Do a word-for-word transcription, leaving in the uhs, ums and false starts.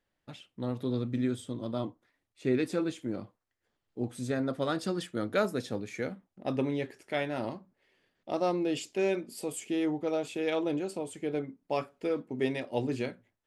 var. Naruto'da da biliyorsun adam şeyle çalışmıyor. Oksijenle falan çalışmıyor. Gazla çalışıyor. Adamın yakıt kaynağı o. Adam da işte Sasuke'yi bu kadar şey alınca Sasuke de baktı bu beni alacak.